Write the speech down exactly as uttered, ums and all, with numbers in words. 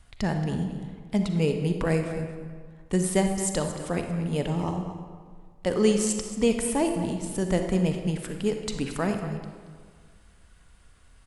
done me, and made me braver. The Zepps don't frighten me at all. At least, they excite me so that they make me forget to be frightened.